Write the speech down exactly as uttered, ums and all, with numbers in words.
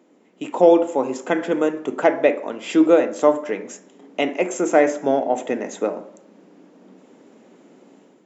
He called for his countrymen to cut back on sugar and soft drinks and exercise more often as well.